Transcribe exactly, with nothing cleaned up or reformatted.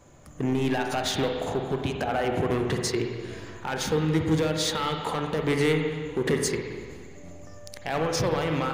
নীল আকাশ লক্ষ কোটি তারায় ভরে উঠেছে, আর সন্ধি পূজার শাঁখ ঘণ্টা বেজে উঠেছে। এমন সময় মা